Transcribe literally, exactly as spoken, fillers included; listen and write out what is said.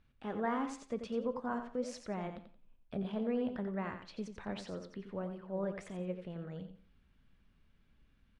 At last the tablecloth was spread, and Henry unwrapped his parcels before the whole excited family.